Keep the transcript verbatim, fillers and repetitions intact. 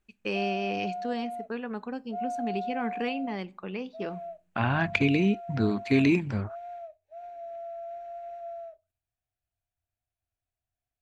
Eh, estuve en ese pueblo, me acuerdo que incluso me eligieron reina del colegio. Ah, qué lindo, qué lindo.